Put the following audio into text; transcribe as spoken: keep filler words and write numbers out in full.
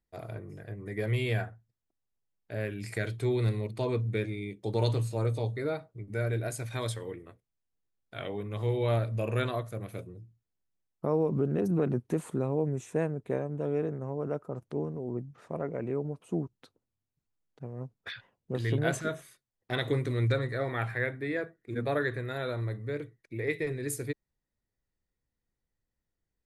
ان إن جميع الكرتون المرتبط بالقدرات الخارقة وكده ده للأسف هوس عقولنا، او ان هو ضرنا اكتر ما فادنا. هو بالنسبة للطفل هو مش فاهم الكلام ده غير ان هو ده كرتون وبيتفرج عليه ومبسوط. تمام. بس ممكن. للأسف انا كنت مندمج قوي مع الحاجات ديت لدرجة ان انا لما كبرت لقيت ان لسه في